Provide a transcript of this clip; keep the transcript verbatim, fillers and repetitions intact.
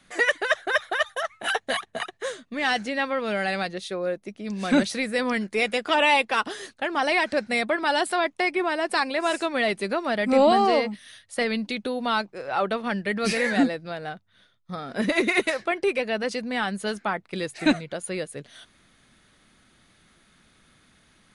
मी आजीना पण बोलवणार आहे माझ्या शोवरती की मनश्री जे म्हणतेय ते खरं आहे का, कारण मलाही आठवत नाहीये. पण मला असं वाटतंय की मला चांगले मार्क मिळायचे ग मराठीत, म्हणजे seventy two mark out of hundred वगैरे मिळालेत मला. हा पण ठीक आहे, कदाचित मी आन्सर्स पाठ केले असतील नीट, असंही असेल.